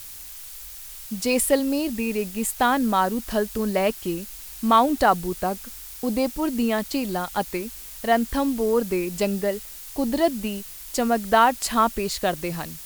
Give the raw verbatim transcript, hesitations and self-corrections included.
ਜੈਸਲਮੇਰ ਦੇ ਰੇਗਿਸਤਾਨ ਮਾਰੂਥਲ ਤੋਂ ਲੈ ਕੇ ਮਾਊਂਟ ਆਬੂ ਤੱਕ, ਉਦੈਪੁਰ ਦੀਆਂ ਝੀਲਾਂ ਅਤੇ ਰਣਥੰਭੌਰ ਦੇ ਜੰਗਲ ਕੁਦਰਤ ਦੀ ਚਮਕਦਾਰ ਛਾਂ ਪੇਸ਼ ਕਰਦੇ ਹਨ।